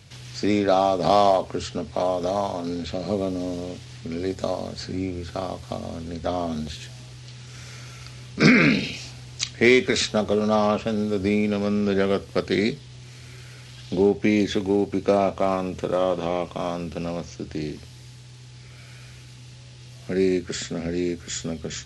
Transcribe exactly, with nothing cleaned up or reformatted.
Sri Radha Krishna Padan Sahagana Lita Sri Vishakha Nitansh He Krishna Karuna Sindhu Deenabandhu Jagatpati Gopeshu Gopika Kanta Radha Kanta Namastati Hare Krishna Hare Krishna Krishna